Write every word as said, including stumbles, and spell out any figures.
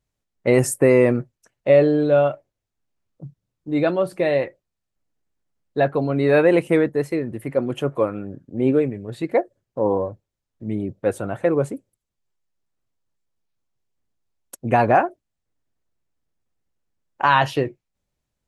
Este, el, uh, digamos que la comunidad L G B T se identifica mucho conmigo y mi música, o mi personaje, algo así. Gaga. Ah, shit.